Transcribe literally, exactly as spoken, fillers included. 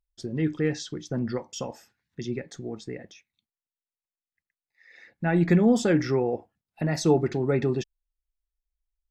to the nucleus, which then drops off as you get towards the edge. Now you can also draw an s-orbital radial distribution